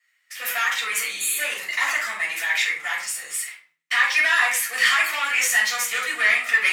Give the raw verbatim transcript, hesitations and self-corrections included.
For factories that use safe and ethical manufacturing practices. Pack your bags with high-quality essentials you'll be wearing for